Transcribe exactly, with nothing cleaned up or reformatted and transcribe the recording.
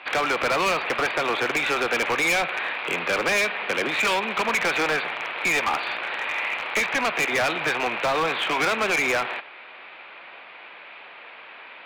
Cable operadoras que prestan los servicios de telefonía, internet, televisión, comunicaciones y demás. Este material, desmontado en su gran mayoría,